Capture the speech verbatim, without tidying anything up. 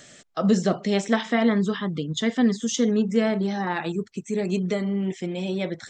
آه، بالظبط، هي سلاح فعلا ذو حدين. شايفة ان السوشيال ميديا ليها عيوب كتيرة جدا في ان هي